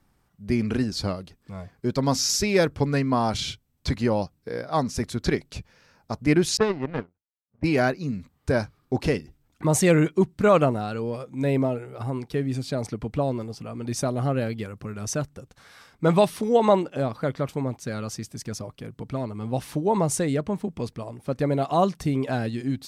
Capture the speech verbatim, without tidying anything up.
din rishög. Nej. Utan man ser på Neymars, tycker jag, eh, ansiktsuttryck att det du säger nu, det är inte okej. Okay. Man ser hur upprörd han är och Neymar, han kan ju visa känslor på planen och sådär, men det är sällan han reagerar på det där sättet. Men vad får man, ja, självklart får man inte säga rasistiska saker på planen, men vad får man säga på en fotbollsplan? För att jag menar, allting är ju ut,